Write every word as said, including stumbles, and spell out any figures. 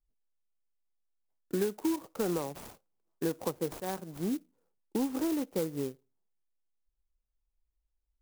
Le cours commence. Le professeur dit « Ouvrez le cahier ».